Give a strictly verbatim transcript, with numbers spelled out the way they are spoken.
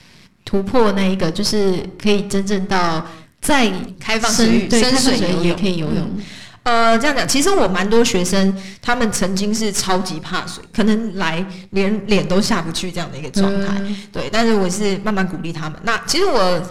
突破那一个，就是可以真正到在开放水域、深水游也可以游泳。嗯呃，这样讲，其实我蛮多学生，他们曾经是超级怕水，可能来连脸都下不去这样的一个状态。嗯、对，但是我是慢慢鼓励他们。那其实我